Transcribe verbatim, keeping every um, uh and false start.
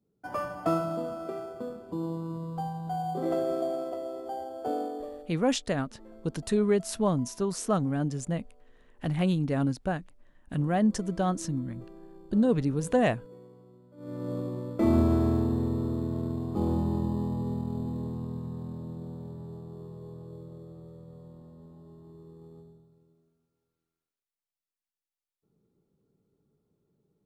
He rushed out, with the two red swans still slung round his neck and hanging down his back, and ran to the dancing ring, but nobody was there.